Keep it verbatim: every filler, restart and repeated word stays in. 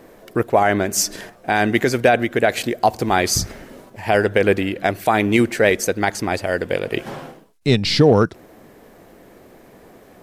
requirements. And because of that, we could actually optimize heritability and find new traits that maximize heritability. In short,